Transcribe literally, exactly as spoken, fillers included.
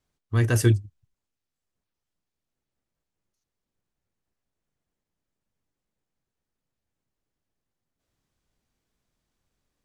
Como é que tá seu dia?